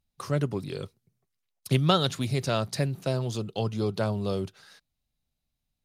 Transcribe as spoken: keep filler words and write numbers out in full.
incredible year. In March, we hit our ten thousand audio download